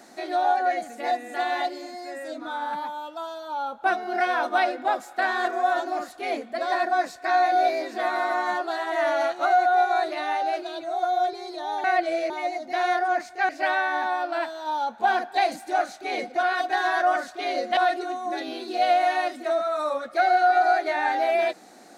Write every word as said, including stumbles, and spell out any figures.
Зеленый свет зари зимала, по правой бок сторонушки дорожка лежала. Ой, али-ли-ли-ли, дорожка жала, по той стежке по дорожке дают не ездят. Ой, али